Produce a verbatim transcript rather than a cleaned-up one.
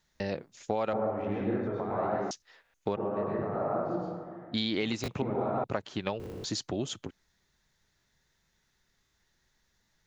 fora um dia dos pais, foram deletados e eles imploraram para que não fosse expulso, porque